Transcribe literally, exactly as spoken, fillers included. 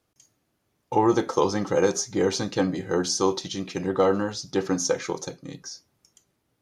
Over the closing credits, Garrison can be heard still teaching kindergartners different sexual techniques.